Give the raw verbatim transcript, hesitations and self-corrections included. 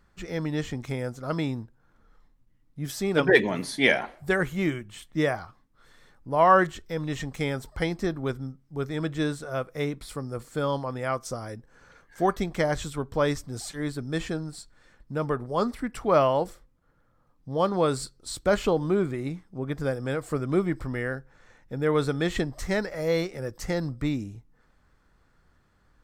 ammunition cans, and I mean, you've seen the them. The big ones, yeah. They're huge, yeah. Large ammunition cans painted with with images of apes from the film on the outside. Fourteen caches were placed in a series of missions numbered one through twelve. One was special movie. We'll get to that in a minute for the movie premiere. And there was a mission ten A and a ten B.